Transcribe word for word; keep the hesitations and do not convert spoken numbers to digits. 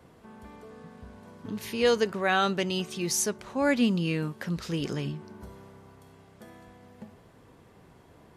And feel the ground beneath you supporting you completely.